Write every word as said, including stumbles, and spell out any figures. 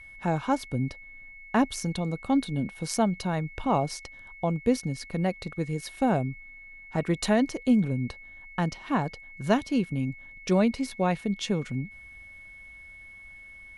Her husband, absent on the continent for some time past on business connected with his firm, had returned to England and had that evening joined his wife and children